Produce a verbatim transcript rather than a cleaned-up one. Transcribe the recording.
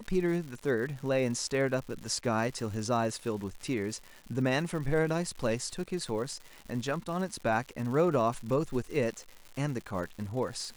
Peter the Third lay and stared up at the sky till his eyes filled with tears. The man from Paradise Place took his horse and jumped on its back and rode off both with it and the cart and horse.